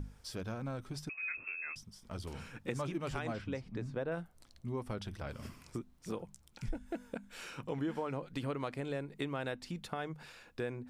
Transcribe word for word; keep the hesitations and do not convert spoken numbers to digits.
Das Wetter an der Küste. Also es immer, gibt immer kein schlechtes hm? Wetter. Nur falsche Kleidung. So. Und wir wollen dich heute mal kennenlernen in meiner Tea Time, denn